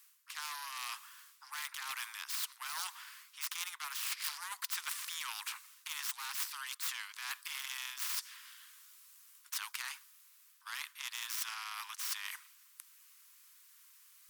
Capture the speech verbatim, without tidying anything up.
Cal uh, rank out in this? Well, he's gaining about a stroke to the field in his last thirty-two. That is, it's okay, right? It is, uh, let's see.